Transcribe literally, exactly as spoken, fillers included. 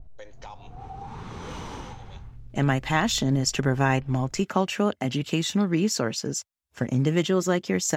And my passion is to provide multicultural educational resources for individuals like yourself